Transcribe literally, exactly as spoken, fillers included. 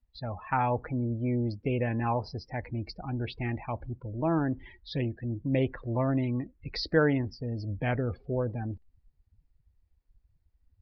So how can you use data analysis techniques to understand how people learn so you can make learning experiences better for them?